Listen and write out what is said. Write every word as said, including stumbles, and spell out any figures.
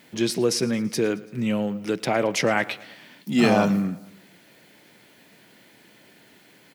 Just listening to, you know, the title track. Yeah. Um,